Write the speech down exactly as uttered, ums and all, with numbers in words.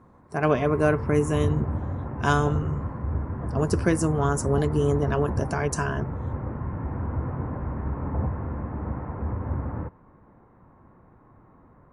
Thought I would ever go to prison. Um, I went to prison once. I went again. Then I went the third time.